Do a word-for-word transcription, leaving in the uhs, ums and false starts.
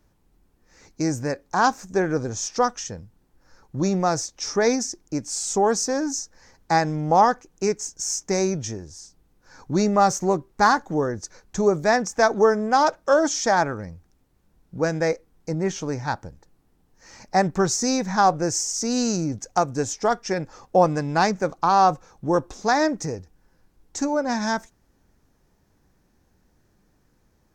is that after the destruction, we must trace its sources and mark its stages. We must look backwards to events that were not earth-shattering when they initially happened, and perceive how the seeds of destruction on the ninth of Av were planted two and a half